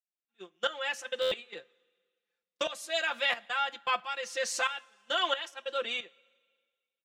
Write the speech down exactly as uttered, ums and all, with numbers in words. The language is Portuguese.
não é sabedoria. Torcer a verdade para parecer sábio não é sabedoria.